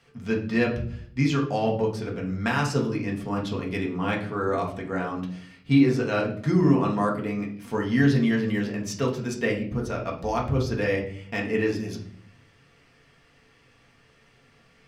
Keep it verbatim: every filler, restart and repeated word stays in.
The Dip. These are all books that have been massively influential in getting my career off the ground. He is a guru on marketing for years and years and years, and still to this day, he puts out a blog post a day, and it is his